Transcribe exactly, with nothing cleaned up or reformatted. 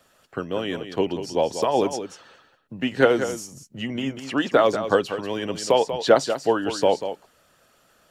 per million of total dissolved solids, because you need three thousand parts per million of salt just for your salt